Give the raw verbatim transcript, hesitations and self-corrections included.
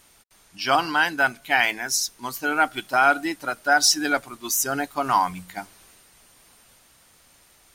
John Maynard Keynes mostrerà più tardi trattarsi della produzione economica.